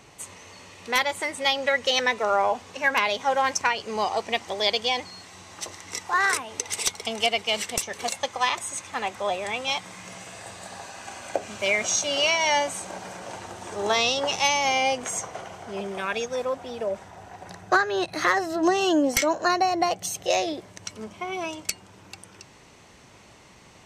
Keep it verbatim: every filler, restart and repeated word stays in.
Madison's named her Gamma Girl. Here, Maddie, hold on tight and we'll open up the lid again. Why? And get a good picture because the glass is kind of glaring it. There she is, laying eggs. You naughty little beetle. Mommy, it has wings. Don't let it escape. Okay.